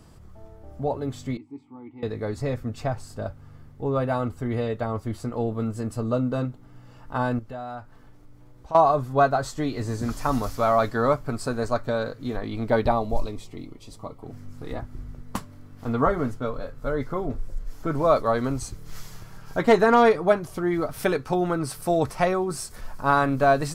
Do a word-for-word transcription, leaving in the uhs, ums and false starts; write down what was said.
Watling Street is this road here that goes here from Chester all the way down through here, down through St Albans into London. And uh, part of where that street is is in Tamworth, where I grew up, and so there's like a, you know, you can go down Watling Street, which is quite cool. So yeah, and the Romans built it. Very cool. Good work, Romans. Okay, then I went through Philip Pullman's Four Tales, and uh, this